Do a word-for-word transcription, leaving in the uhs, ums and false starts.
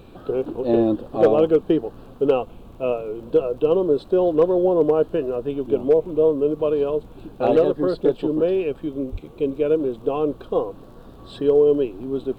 Okay, okay. And, you got uh, a lot of good people. But now, uh, D- Dunham is still number one in my opinion. I think you'll get yeah. more from Dunham than anybody else. Another person that you may, if you can can get him, is Don Comp, C O M E. He was the